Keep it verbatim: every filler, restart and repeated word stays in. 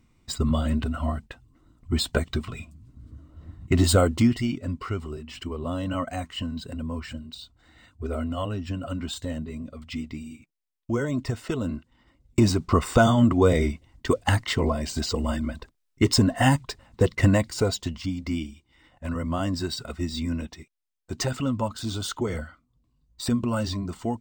the mind and heart, respectively. It is our duty and privilege to align our actions and emotions with our knowledge and understanding of G D. Wearing tefillin is a profound way to actualize this alignment. It's an act that connects us to G D and reminds us of his unity. The tefillin boxes are square, symbolizing the four